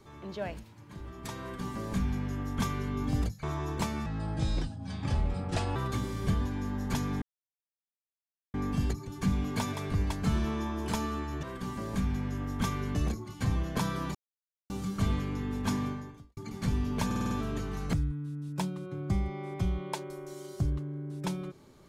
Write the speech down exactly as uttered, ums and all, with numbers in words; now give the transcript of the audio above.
Enjoy.